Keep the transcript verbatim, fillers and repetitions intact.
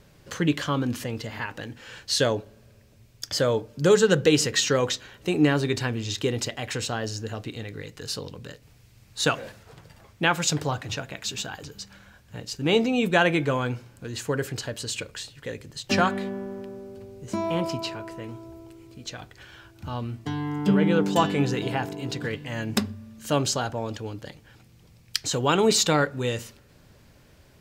Pretty common thing to happen. So, so those are the basic strokes. I think now's a good time to just get into exercises that help you integrate this a little bit. So, okay. Now for some pluck and chuck exercises. All right, so the main thing you've got to get going are these four different types of strokes. You've got to get this chuck, this anti-chuck thing, anti-chuck, um, the regular pluckings that you have to integrate, and thumb slap all into one thing. So why don't we start with